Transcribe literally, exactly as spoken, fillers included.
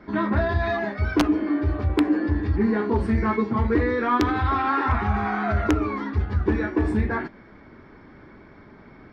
E a torcida do Palmeiras. E a torcida.